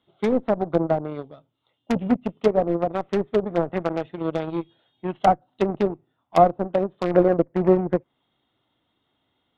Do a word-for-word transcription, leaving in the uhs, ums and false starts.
face है वो गंदा नहीं होगा, कुछ भी चिपकेगा नहीं, वरना फेस पे भी गांठें बनना शुरू हो जाएंगी, यू स्टार्ट स्टिंकिंग और समटाइम्स फंगल या बैक्टीरियल इन्फेक्शन